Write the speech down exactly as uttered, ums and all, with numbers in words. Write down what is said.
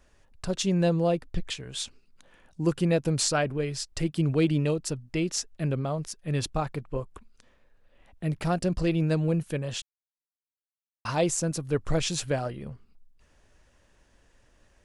touching them like pictures, looking at them sideways, taking weighty notes of dates and amounts in his pocketbook, and contemplating them when finished, a high sense of their precious value.